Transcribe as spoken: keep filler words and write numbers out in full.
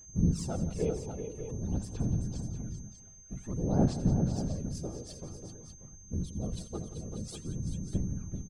Some killed him last time. For the last time I saw his father, he was most of the